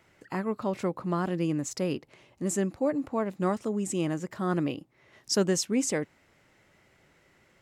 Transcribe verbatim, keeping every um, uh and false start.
agricultural commodity in the state and is an important part of North Louisiana's economy. So this research